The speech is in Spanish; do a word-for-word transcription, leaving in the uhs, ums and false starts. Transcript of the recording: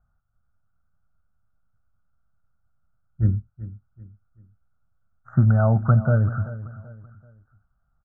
Sí, sí, sí, sí. Sí, me he dado cuenta de eso.